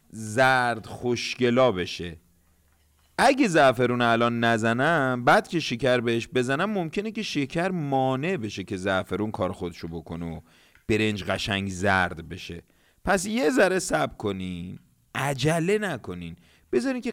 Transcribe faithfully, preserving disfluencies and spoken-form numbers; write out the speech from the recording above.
زرد خوشگلا بشه. اگه زعفرون الان نزنم بعد که شکر بهش بزنم ممکنه که شکر مانع بشه که زعفرون کار خودشو بکنه و برنج قشنگ زرد بشه. پس یه ذره صبر کنین، عجله نکنین، بذارین که